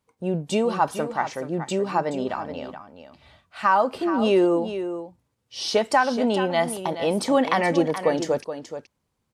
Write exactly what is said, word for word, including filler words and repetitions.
You do you have do some pressure. Have some you pressure. do have you a need, have on, a you. need on you. How can, How you, can you shift out of shift the neediness, of the neediness and into an, an energy that's, energy going, to that's going to